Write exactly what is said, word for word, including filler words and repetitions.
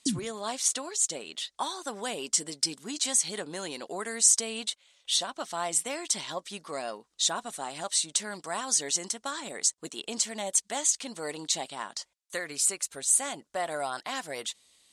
real-life store stage, all the way to the did we just hit a million orders stage. Shopify's there to help you grow. Shopify helps you turn browsers into buyers with the internet's best converting checkout. thirty-six percent better on average.